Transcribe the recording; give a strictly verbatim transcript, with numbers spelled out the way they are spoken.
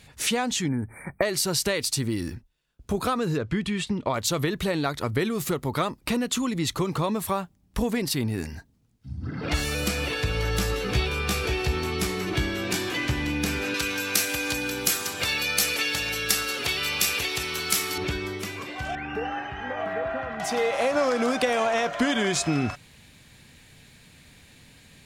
Fjernsynet, altså stats-tv'et. Programmet hedder Bydysten, og et så velplanlagt og veludført program kan naturligvis kun komme fra provinsenheden. Velkommen til endnu en udgave af Bydysten.